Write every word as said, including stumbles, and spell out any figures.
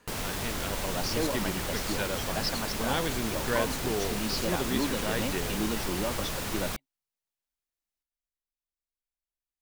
Just give you a quick setup. When I was in grad school, some of the research I did